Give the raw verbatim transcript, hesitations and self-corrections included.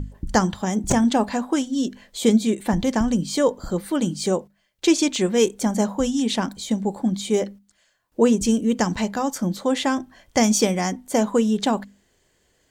党团将召开会议，选举反对党领袖和副领袖，这些职位将在会议上宣布空缺。我已经与党派高层磋商，但显然在会议召开